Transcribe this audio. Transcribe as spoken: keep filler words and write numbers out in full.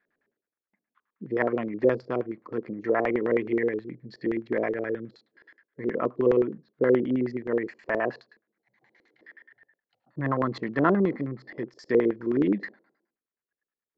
If you have it on your desktop, you click and drag it right here. As you can see, drag items. For your upload, it's very easy, very fast. Now once you're done, you can hit Save Lead.